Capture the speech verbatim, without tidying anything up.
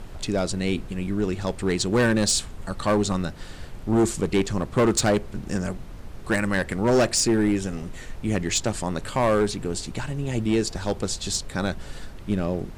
two thousand eight, you know, you really helped raise awareness. Our car was on the roof of a Daytona prototype in the Grand American Rolex series, and you had your stuff on the cars. He goes, you got any ideas to help us just kind of, you know,